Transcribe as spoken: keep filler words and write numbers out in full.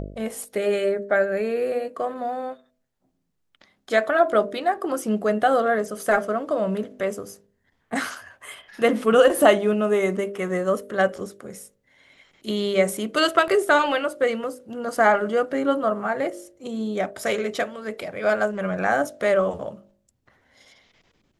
Este, pagué como, ya con la propina, como cincuenta dólares, o sea, fueron como mil pesos del puro desayuno de, de que de dos platos, pues. Y así, pues los panques estaban buenos, pedimos, o sea, yo pedí los normales y ya, pues ahí le echamos de que arriba las mermeladas, pero,